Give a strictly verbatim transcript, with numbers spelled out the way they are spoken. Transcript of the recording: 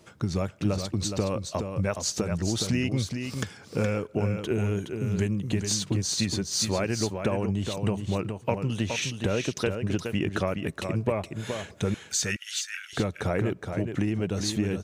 gesagt, lasst uns da ab März dann loslegen. Äh, und äh, wenn jetzt uns diese zweite Lockdown nicht nochmal ordentlich stärker treffen wird, wie ihr gerade erkennbar, dann sehe ich gar keine Probleme, dass wir